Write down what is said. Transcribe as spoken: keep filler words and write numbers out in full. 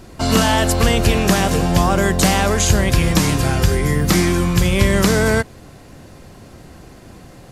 Lights blinking while the water tower's shrinking in my rear view mirror.